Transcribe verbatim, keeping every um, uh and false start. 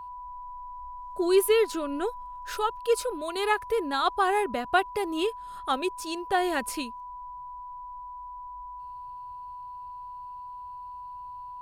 কুইজের জন্য সবকিছু মনে রাখতে না পারার ব্যাপারটা নিয়ে আমি চিন্তায় আছি।